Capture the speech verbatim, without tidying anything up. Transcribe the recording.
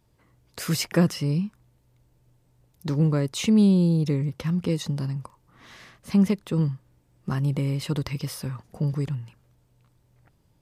두 시까지 누군가의 취미를 이렇게 함께 해준다는 거. 생색 좀 많이 내셔도 되겠어요. 공구일오님.